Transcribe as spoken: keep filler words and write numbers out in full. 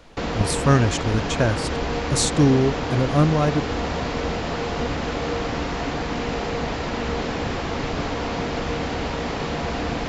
It was furnished with a chest, a stool, and an unlighted